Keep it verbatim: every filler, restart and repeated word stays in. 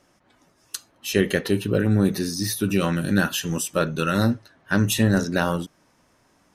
شرکت‌هایی که برای محیط زیست و جامعه نقش مثبت دارن همچنین از لحاظ